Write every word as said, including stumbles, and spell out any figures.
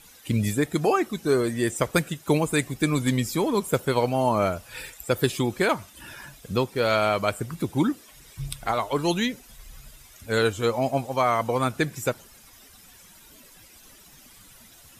qui me disait que bon, écoute, il euh, y a certains qui commencent à écouter nos émissions, donc ça fait vraiment, euh, ça fait chaud au cœur. Donc, euh, bah, c'est plutôt cool. Alors aujourd'hui, euh, je, on, on va aborder un thème qui s'appelle